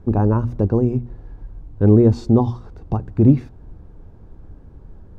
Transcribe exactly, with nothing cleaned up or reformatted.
gang after gley, and lees nocht but grief.